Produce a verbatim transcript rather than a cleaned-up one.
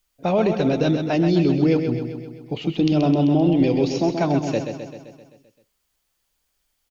La parole est à Madame Annie Le Houerou, pour soutenir l'amendement numéro cent quarante-sept.